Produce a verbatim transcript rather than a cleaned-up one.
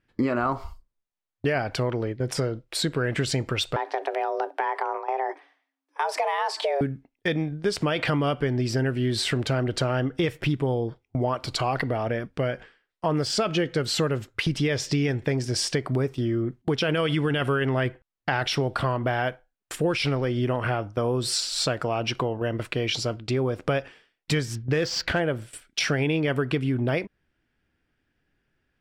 you know? Yeah, totally. That's a super interesting perspective to be able to look back on later. I was going to ask you, and this might come up in these interviews from time to time if people want to talk about it, but on the subject of sort of P T S D and things to stick with you, which I know you were never in like actual combat. Fortunately, you don't have those psychological ramifications I have to deal with, but does this kind of training ever give you nightmares?